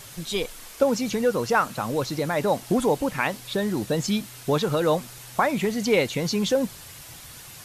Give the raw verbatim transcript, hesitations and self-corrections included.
一致。洞悉全球走向，掌握世界脉动，无所不谈，深入分析。我是何荣，寰宇全世界全新升。